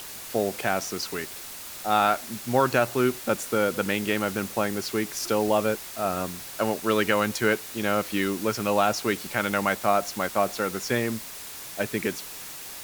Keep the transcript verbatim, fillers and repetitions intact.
full cast this week. Uh, more Deathloop. That's the, the main game I've been playing this week. Still love it. Um, I won't really go into it. You know, if you listen to last week, you kind of know my thoughts. My thoughts are the same. I think it's